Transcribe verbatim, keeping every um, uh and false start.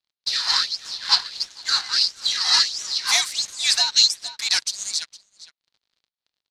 Use that.